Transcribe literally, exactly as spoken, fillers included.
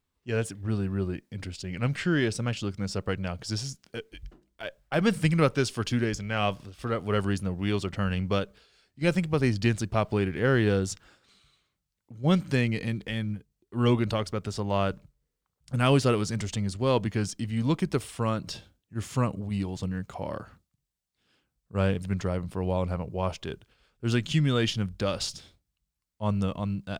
Yeah, that's really, really interesting. And I'm curious. I'm actually looking this up right now because this is. Uh, I, I've been thinking about this for two days, and now for whatever reason the wheels are turning. But you got to think about these densely populated areas. One thing, and and Rogan talks about this a lot, and I always thought it was interesting as well because if you look at the front, your front wheels on your car, right? If you've been driving for a while and haven't washed it, there's an accumulation of dust on the on